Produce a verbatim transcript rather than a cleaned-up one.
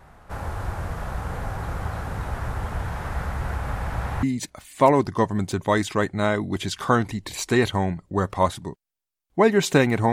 Please follow the government's advice right now, which is currently to stay at home where possible. While you're staying at home,